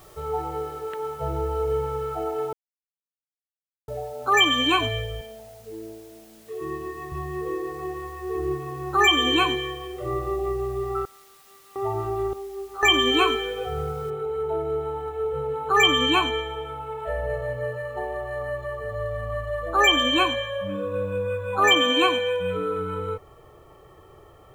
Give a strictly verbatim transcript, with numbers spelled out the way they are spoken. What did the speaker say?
Oh yeah. Oh yeah. Oh yeah. Oh yeah. Oh yeah. Oh yeah.